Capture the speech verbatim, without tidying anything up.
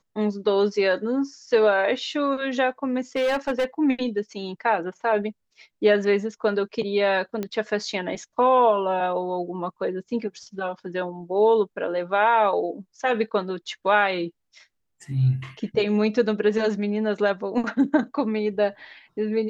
uns doze anos, eu acho, eu já comecei a fazer comida, assim, em casa, sabe? E às vezes quando eu queria, quando tinha festinha na escola ou alguma coisa assim, que eu precisava fazer um bolo para levar, ou sabe quando, tipo, ai, Sim. que tem muito no Brasil, as meninas levam comida, as meninas